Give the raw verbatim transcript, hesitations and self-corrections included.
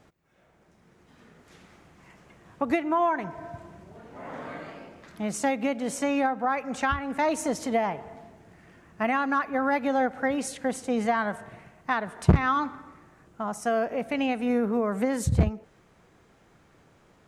Well, good morning. Good morning. It's so good to see your bright and shining faces today. I know I'm not your regular priest. Christy's out of out of town. Uh, so if any of you who are visiting